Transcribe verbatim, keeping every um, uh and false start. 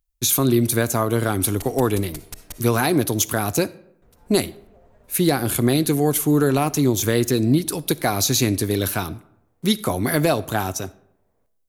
is van Liemt wethouder ruimtelijke ordening. Wil hij met ons praten? Nee. Via een gemeentewoordvoerder laat hij ons weten niet op de casus in te willen gaan. Wie komen er wel praten?